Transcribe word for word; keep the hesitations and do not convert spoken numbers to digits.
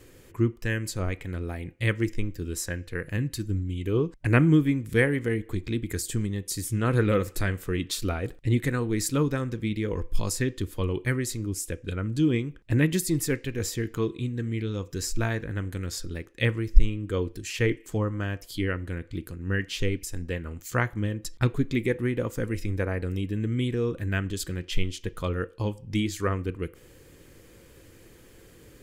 Group them so I can align everything to the center and to the middle. And I'm moving very, very quickly because two minutes is not a lot of time for each slide. And you can always slow down the video or pause it to follow every single step that I'm doing. And I just inserted a circle in the middle of the slide, and I'm going to select everything, go to shape format. Here I'm going to click on merge shapes and then on fragment. I'll quickly get rid of everything that I don't need in the middle, and I'm just going to change the color of these rounded rectangles.